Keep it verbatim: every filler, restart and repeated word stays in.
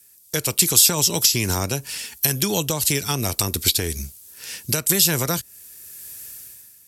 het artikel zelfs ook zien hadden en doe al dacht hier aandacht aan te besteden. Dat wist en verdacht.